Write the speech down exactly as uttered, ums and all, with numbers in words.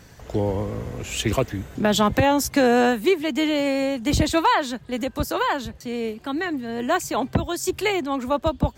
Quoi, c'est gratuit. Ben, j'en pense que vive les dé- déchets sauvages, les dépôts sauvages. C'est quand même, là, c'est, on peut recycler, donc je vois pas pour